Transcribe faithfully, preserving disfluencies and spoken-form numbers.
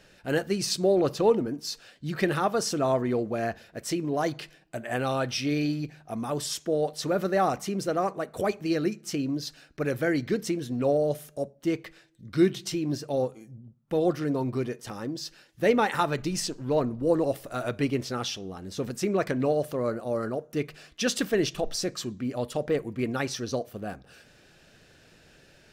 And at these smaller tournaments, you can have a scenario where a team like an N R G, a Mouse Sports, whoever they are, teams that aren't like quite the elite teams, but are very good teams, North, Optic, good teams, or bordering on good at times, they might have a decent run, one off a, a big international line. And so if a team like a North or an, or an Optic, just to finish top six would be, or top eight would be a nice result for them.